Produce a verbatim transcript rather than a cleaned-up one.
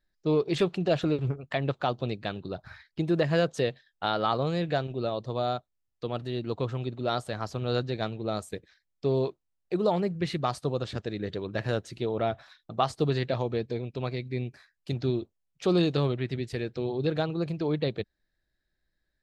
তো এসব কিন্তু আসলে কাইন্ড অফ কাল্পনিক গানগুলা। কিন্তু দেখা যাচ্ছে আহ লালনের গানগুলা অথবা তোমার যে লোকসঙ্গীত গুলো আছে, হাসন রাজার যে গানগুলো আছে, তো এগুলো অনেক বেশি বাস্তবতার সাথে রিলেটেবল। দেখা যাচ্ছে কি ওরা বাস্তবে যেটা হবে, তো এখন তোমাকে একদিন কিন্তু চলে যেতে হবে পৃথিবী ছেড়ে, তো ওদের গানগুলো কিন্তু ওই টাইপের।